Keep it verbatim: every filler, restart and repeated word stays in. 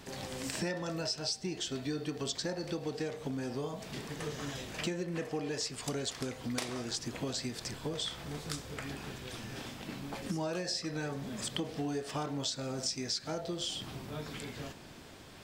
θέμα να σας δείξω, διότι όπως ξέρετε όποτε έρχομαι εδώ, και δεν είναι πολλές οι φορές που έρχομαι εδώ δυστυχώς ή ευτυχώς, μου αρέσει να, αυτό που εφάρμοσα έτσι εσχάτως,